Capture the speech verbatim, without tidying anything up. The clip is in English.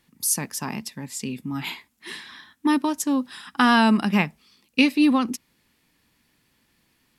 so excited to receive my my bottle. Um, okay, if you want